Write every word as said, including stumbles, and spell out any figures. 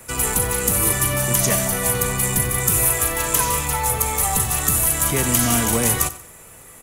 The death. Get in my way.